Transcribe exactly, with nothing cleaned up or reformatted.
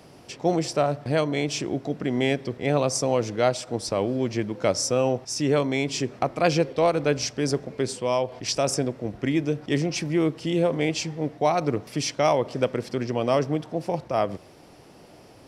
Como está realmente o cumprimento em relação aos gastos com saúde, educação, se realmente a trajetória da despesa com o pessoal está sendo cumprida. E a gente viu aqui realmente um quadro fiscal aqui da Prefeitura de Manaus muito confortável.